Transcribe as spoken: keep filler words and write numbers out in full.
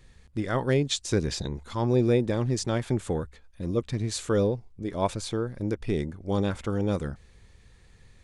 The outraged citizen calmly laid down his knife and fork and looked at his frill, the officer, and the pig, one after another.